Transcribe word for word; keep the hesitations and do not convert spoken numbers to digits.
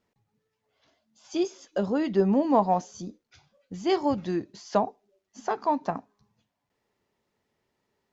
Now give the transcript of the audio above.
six rue de Montmorency, zéro deux, cent Saint-Quentin